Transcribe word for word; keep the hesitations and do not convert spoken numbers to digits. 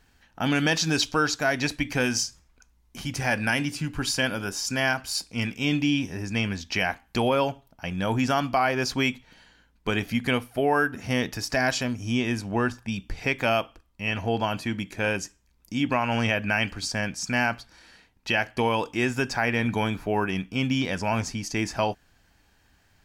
I'm going to mention this first guy just because he had ninety-two percent of the snaps in Indy. His name is Jack Doyle. I know he's on bye this week, but if you can afford him to stash him, he is worth the pickup and hold on to because Ebron only had nine percent snaps. Jack Doyle is the tight end going forward in Indy as long as he stays healthy.